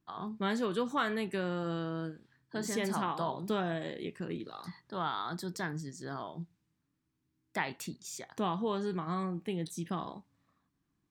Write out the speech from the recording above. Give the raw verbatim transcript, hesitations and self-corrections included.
啊，没关系，我就换那个鹤仙草冻，对，也可以啦。对啊，就暂时之后代替一下。对啊，或者是马上订个机票